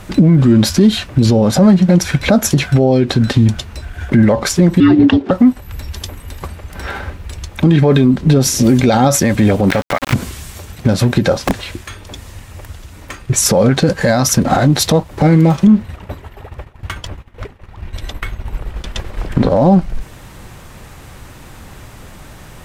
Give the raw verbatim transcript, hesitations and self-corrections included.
ungünstig. So, jetzt haben wir hier ganz viel Platz. Ich wollte die Blocks irgendwie hier runterpacken. Und ich wollte das Glas irgendwie hier runterpacken. Ja, so geht das nicht. Ich sollte erst den einen Stockpile machen. So.